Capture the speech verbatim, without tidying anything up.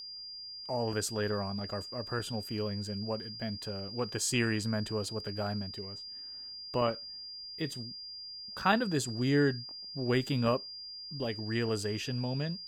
all of this later on, like our our personal feelings and what it meant to, what the series meant to us, what the guy meant to us. But it's kind of this weird waking up, like, realization moment